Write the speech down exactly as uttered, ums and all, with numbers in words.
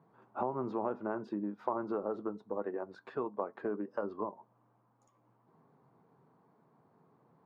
Hellman's wife Nancy finds her husband's body and is killed by Kirby as well.